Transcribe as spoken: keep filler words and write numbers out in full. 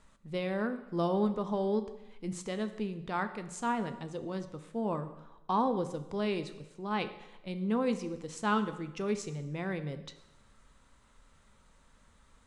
There, lo and behold, instead of being dark and silent as it was before, all was ablaze with light and noisy with the sound of rejoicing and merriment.